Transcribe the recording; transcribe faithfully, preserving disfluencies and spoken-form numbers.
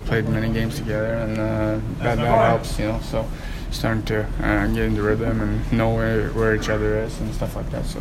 Played many games together, and uh, that, that helps, you know. So starting to uh, get into rhythm and know where, where each other is and stuff like that. So.